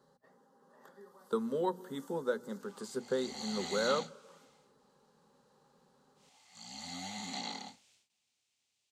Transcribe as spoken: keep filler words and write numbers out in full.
The more people that can participate in the web,